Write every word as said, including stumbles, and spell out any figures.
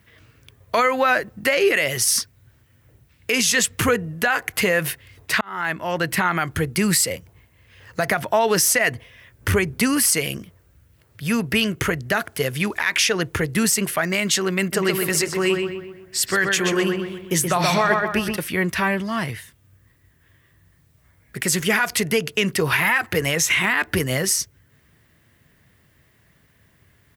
or what day it is. It's just productive time all the time I'm producing. Like I've always said, producing, you being productive, you actually producing financially, mentally, mentally physically, physically, spiritually, spiritually is, is the, the heartbeat, heartbeat of your entire life. Because if you have to dig into happiness, happiness